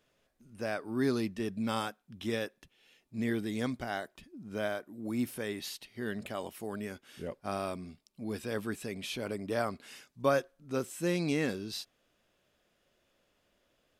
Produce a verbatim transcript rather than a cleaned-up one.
that really did not get near the impact that we faced here in California. Yep. Um, with everything shutting down. But the thing is,